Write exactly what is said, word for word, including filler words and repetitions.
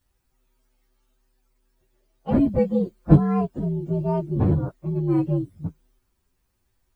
Everybody quiet and be ready for an emergency.